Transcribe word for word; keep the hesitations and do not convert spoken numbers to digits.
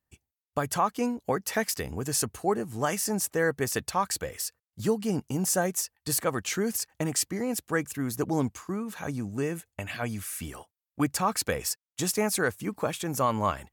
By talking or texting with a supportive licensed therapist at Talkspace, you'll gain insights, discover truths, and experience breakthroughs that will improve how you live and how you feel. With Talkspace, just answer a few questions online